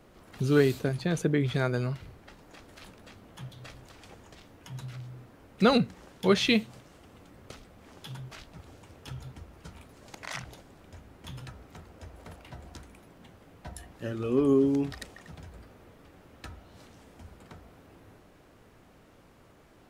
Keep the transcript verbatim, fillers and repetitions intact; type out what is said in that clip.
Zoei, tá? Não tinha sabido de nada, não. Não! Oxi! Hello!